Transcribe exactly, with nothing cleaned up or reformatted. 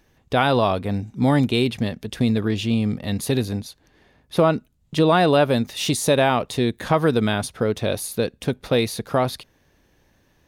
dialogue and more engagement between the regime and citizens. So on July eleventh, she set out to cover the mass protests that took place across